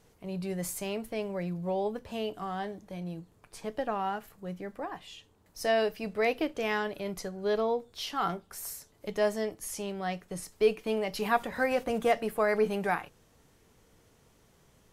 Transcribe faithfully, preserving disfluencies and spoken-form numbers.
And you do the same thing where you roll the paint on, then you tip it off with your brush. So if you break it down into little chunks, it doesn't seem like this big thing that you have to hurry up and get before everything dries.